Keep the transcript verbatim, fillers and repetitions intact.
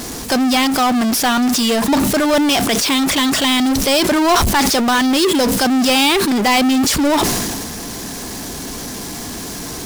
កំយ៉ាក៏មិនសមជាមុខព្រួនអ្នកប្រឆាំងខ្លាំងក្លានោះទេព្រោះបច្ចុប្បន្ននេះលោកកំយ៉ាមិនដែលមានឈ្មោះ